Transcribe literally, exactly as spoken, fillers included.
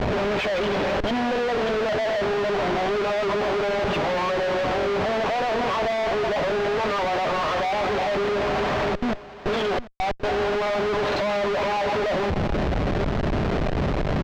إن الذين آمنوا وعملوا الصالحات ولهم عذاب جهنم ولهم عذاب الحريق الله الصالحات لهم